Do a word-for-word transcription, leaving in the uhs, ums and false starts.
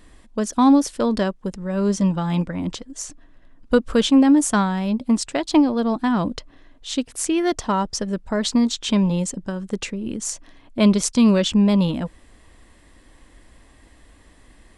was almost filled up with rose and vine branches, but pushing them aside and stretching a little out, she could see the tops of the parsonage chimneys above the trees, and distinguish many a